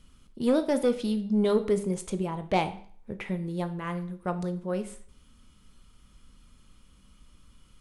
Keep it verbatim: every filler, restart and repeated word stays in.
You look as if you've no business to be out of bed, returned the young man in a grumbling voice.